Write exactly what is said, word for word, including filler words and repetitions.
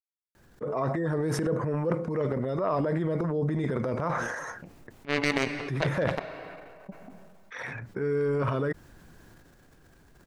आके हमें सिर्फ होमवर्क पूरा करना था, हालांकि मैं तो वो भी नहीं करता था। ठीक है, हालांकि